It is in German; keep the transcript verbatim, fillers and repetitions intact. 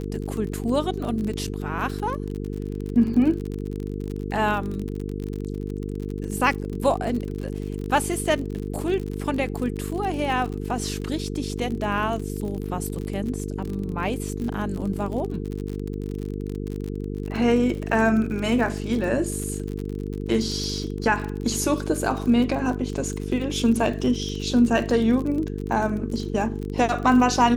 Kulturen und mit Sprache. Mhm. Ähm, sag, wo, was ist denn Kult, von der Kultur her, was spricht dich denn da so, was du kennst, am meisten an und warum? Hey, ähm, mega vieles. Ich, ja, ich suche das auch mega, habe ich das Gefühl, schon seit ich, schon seit der Jugend. Ähm, ich, ja, hört man wahrscheinlich